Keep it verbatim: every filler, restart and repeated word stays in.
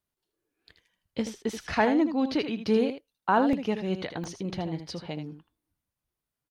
Es ist keine gute Idee, alle Geräte ans Internet zu hängen.